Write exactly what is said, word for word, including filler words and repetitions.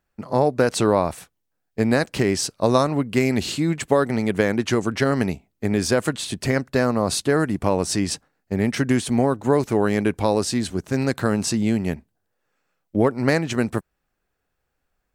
and all bets are off. In that case, Hollande would gain a huge bargaining advantage over Germany in his efforts to tamp down austerity policies and introduce more growth-oriented policies within the currency union. Wharton Management